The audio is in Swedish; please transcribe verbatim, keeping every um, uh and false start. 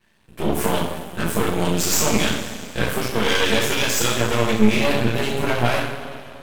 då från den föregående säsongen. Först började jag, jag är så ledsen att jag har dragit med dig på det här.